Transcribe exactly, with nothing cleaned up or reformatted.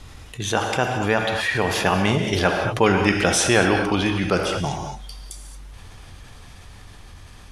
Les arcades ouvertes furent fermées et la coupole déplacée à l'opposé du bâtiment.